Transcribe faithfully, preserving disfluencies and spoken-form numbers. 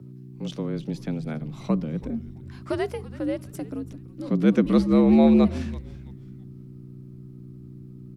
Можливо, я з місця, не знаю, там, ходити. Ходити? Ходити – це круто. Ходити просто умовно.